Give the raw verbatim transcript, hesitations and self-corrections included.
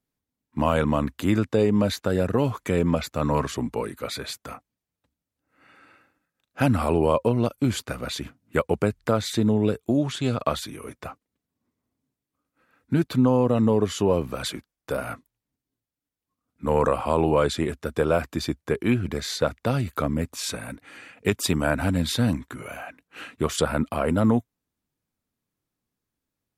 maailman kilteimmästä ja rohkeimmasta norsunpoikasesta. Hän haluaa olla ystäväsi ja opettaa sinulle uusia asioita. Nyt Noora norsua väsyttää. Noora haluaisi, että te lähtisitte yhdessä taikametsään etsimään hänen sänkyään, jossa hän aina nukkuu.